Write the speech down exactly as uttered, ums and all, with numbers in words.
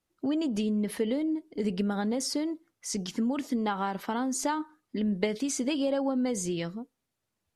Win i d-yenneflen deg yimeɣnasen seg tmurt-nneɣ ɣer Fransa, lembat-is d agraw amaziɣ.